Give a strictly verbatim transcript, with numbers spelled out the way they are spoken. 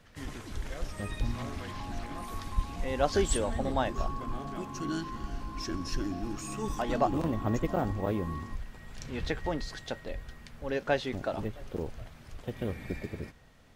えー、ラストいちはこの前か。あ、やば。ドローンにはめてからの方がいいよね。いや、チェックポイント作っちゃって。俺回収行くから。で、ちょっと、ちゃっちゃと作ってくる。